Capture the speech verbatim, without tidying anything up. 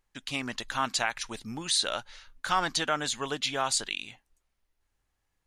who came into contact with Musa commented on his religiosity.